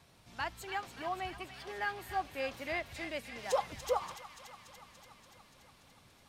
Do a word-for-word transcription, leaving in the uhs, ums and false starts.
맞춤형 로맨틱 신랑 수업 데이트를 준비했습니다. 쫙, 쫙.